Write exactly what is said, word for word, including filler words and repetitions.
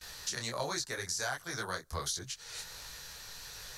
and you always get exactly the right postage.